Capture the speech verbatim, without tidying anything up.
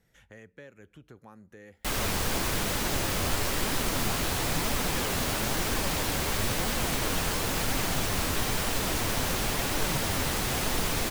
eh, per tutte quante